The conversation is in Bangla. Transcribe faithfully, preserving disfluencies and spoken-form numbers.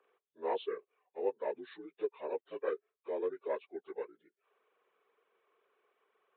না স্যার, আমার দাদুর শরীরটা খারাপ থাকায় কাল আমি কাজ করতে পারিনি।